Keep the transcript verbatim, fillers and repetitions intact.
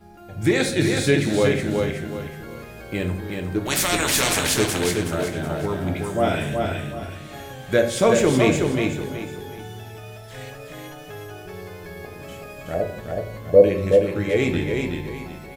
This is a situation in, in that we find ourselves in a situation right now where we find that social media, right, right, but it has created